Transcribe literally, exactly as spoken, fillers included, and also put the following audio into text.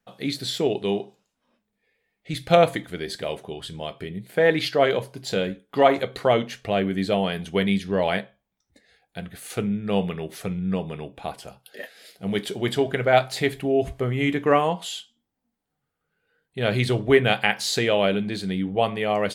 he's the sort that he's perfect for this golf course, in my opinion. Fairly straight off the tee, great approach play with his irons when he's right, and phenomenal, phenomenal putter. Yeah. And we're, t- we're talking about Tiff Dwarf Bermuda grass. You know, he's a winner at Sea Island, isn't he? He won the R S